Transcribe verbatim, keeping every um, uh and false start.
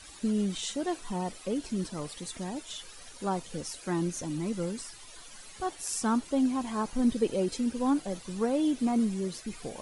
He should have had eighteen toes to stretch, like his friends and neighbors, but something had happened to the eighteenth one a great many years before.